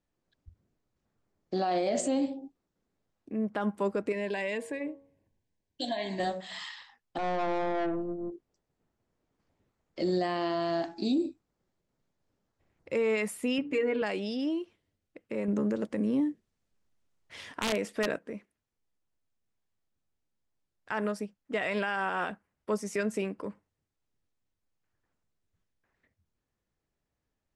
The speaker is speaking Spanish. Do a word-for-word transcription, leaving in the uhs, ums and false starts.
La S. Mm, Tampoco tiene la S. Ay, no. Am, la I. Eh, sí, tiene la I. ¿En dónde la tenía? Ah, espérate. Ah, no, sí. Ya, en la posición cinco.